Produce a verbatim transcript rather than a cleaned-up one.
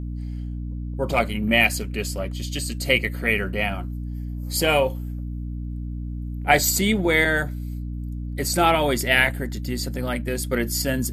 We're talking massive dislike, just, just to take a creator down. So, I see where it's not always accurate to do something like this, but it sends